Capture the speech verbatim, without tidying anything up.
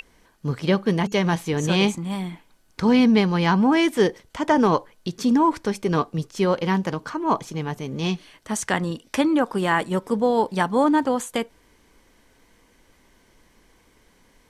無気力になっちゃいますよね。そうですね。当園名もやむを得ず、ただの一農夫としての道を選んだのかもしれませんね。確かに、権力や欲望、野望などを捨て、